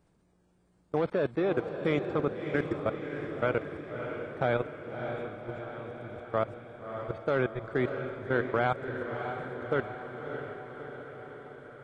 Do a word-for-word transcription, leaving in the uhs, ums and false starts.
And what that did, it changed some of the energy by credit. Kyle started increasing very rapidly.